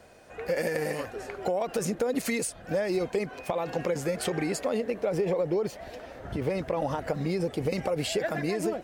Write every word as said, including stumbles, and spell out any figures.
É, cotas, então é difícil, né? E eu tenho falado com o presidente sobre isso, então a gente tem que trazer jogadores que vêm para honrar a camisa, que vêm para vestir a camisa